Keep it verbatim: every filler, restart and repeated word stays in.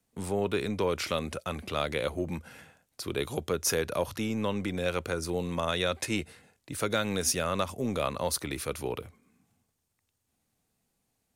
wurde in Deutschland Anklage erhoben. Zu der Gruppe zählt auch die non-binäre Person Maja T., die vergangenes Jahr nach Ungarn ausgeliefert wurde.